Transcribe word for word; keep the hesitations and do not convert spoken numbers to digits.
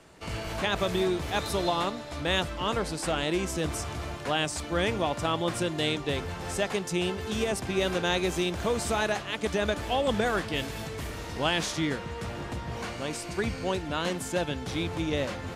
Kappa Mu Epsilon Math Honor Society since last spring, while Tomlinson named a second-team E S P N The Magazine COSIDA Academic All-American last year. Nice three point nine seven G P A.